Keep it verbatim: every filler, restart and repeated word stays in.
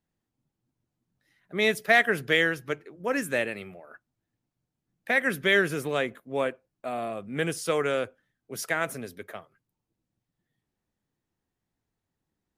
I mean, it's Packers Bears, but what is that anymore? Packers Bears is like what uh, Minnesota Wisconsin has become.